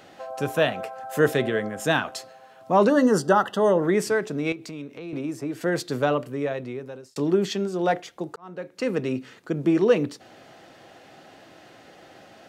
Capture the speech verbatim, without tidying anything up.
to thank for figuring this out. While doing his doctoral research in the eighteen eighties, he first developed the idea that a solution's electrical conductivity could be linked